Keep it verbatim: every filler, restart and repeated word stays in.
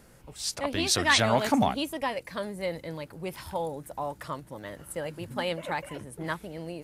Oh, stop no, being so general. No, Come on. He's the guy that comes in and like withholds all compliments. You know, like we play him tracks and says nothing and leaves.